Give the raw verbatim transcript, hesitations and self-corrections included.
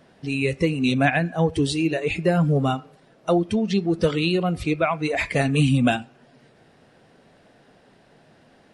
ليتين معا أو تزيل إحداهما أو توجب تغييرا في بعض أحكامهما.